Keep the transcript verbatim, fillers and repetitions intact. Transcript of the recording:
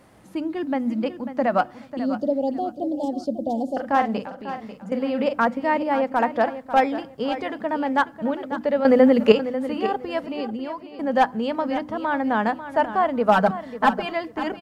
Single ബെഞ്ചിന്റെ ഉത്തരവ് ഈ ഉത്തരവ് റദ്ദാക്കണമെന്നാവശ്യപ്പെട്ടാണ് സർക്കാരിന്റെ ജില്ലയുടെ അധികാരിയായ കളക്ടർ പള്ളി ഏറ്റെടുക്കണമെന്ന മുൻ ഉത്തരവ് നിലനിൽക്കെ സി ആർ പി എഫിനെ നിയോഗിക്കുന്നത് നിയമവിരുദ്ധമാണെന്നാണ് സർക്കാരിന്റെ വാദം. അപ്പീലിൽ തീർപ്പ്